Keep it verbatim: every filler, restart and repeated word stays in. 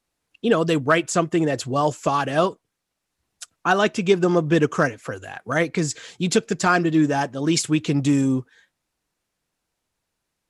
you know, they write something that's well thought out, I like to give them a bit of credit for that, right? Because you took the time to do that. The least we can do